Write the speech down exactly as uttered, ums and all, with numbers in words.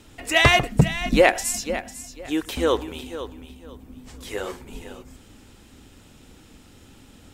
Dead? Dead? Yes, yes, yes. You killed me. You killed me. Killed me.